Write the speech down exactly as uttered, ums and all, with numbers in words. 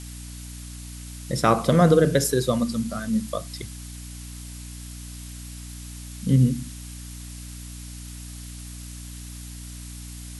Esatto, ma dovrebbe essere su Amazon Prime, infatti. Mhm.